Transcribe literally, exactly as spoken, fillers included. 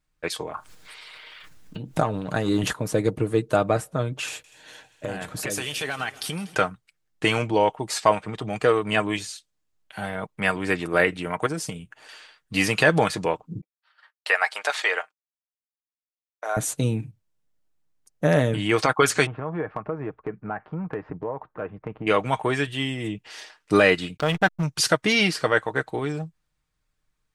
É solar. Então, aí a gente consegue aproveitar bastante. É, a gente É, porque se a consegue. gente chegar na quinta, tem um bloco que se falam que é muito bom, que é o Minha Luz, é, Minha Luz é de L E D, uma coisa assim. Dizem que é bom esse bloco, que é na quinta-feira. Assim, é, E outra coisa que a gente não viu é fantasia, porque na quinta, esse bloco, a gente tem que ir alguma coisa de L E D. Então a gente vai com pisca-pisca, vai qualquer coisa.